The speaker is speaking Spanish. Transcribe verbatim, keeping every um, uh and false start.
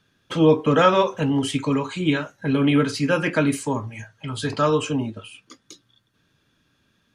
Su doctorado en musicología en la Universidad de California, en los Estados Unidos.